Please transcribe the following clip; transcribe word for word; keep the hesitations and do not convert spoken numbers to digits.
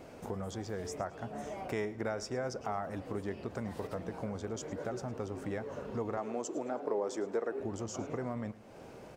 conoce y se destaca que gracias al proyecto tan importante como es el Hospital Santa Sofía logramos una aprobación de recursos supremamente